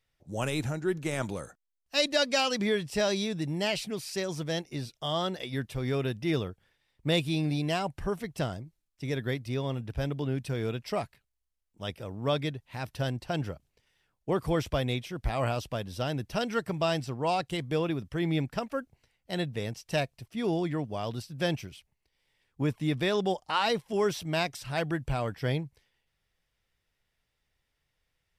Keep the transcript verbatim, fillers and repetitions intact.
one eight hundred gambler. Hey, Doug Gottlieb here to tell you the national sales event is on at your Toyota dealer, making the now perfect time to get a great deal on a dependable new Toyota truck, like a rugged half-ton Tundra. Workhorse by nature, powerhouse by design, the Tundra combines the raw capability with premium comfort and advanced tech to fuel your wildest adventures. With the available iForce Max hybrid powertrain,